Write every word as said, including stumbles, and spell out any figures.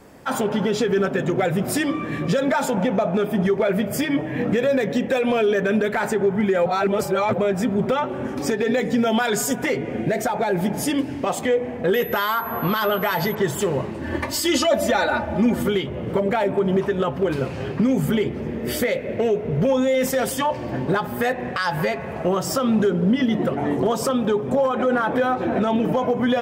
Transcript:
Garçon qui gen cheveux dans tête yo pral victime, jeune garçon qui bab dans figure pral victime, gen des nèg qui tellement laid dans des quartiers populaires, allemand c'est là bandit pourtant, c'est des nèg qui nan mal cité, nèg ça pral victime parce que l'état mal engagé question. Si jodi a là, nous voulons comme gars économie mettre dans poêle là, nous voulons faire une bonne réinsertion, la fête avec un ensemble de militants, un ensemble de coordonnateurs dans le mouvement populaire.